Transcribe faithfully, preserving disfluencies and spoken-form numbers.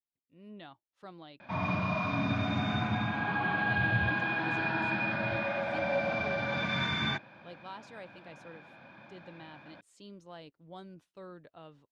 No, from like. Like last year, I think I sort of did the math, and it seems like one third of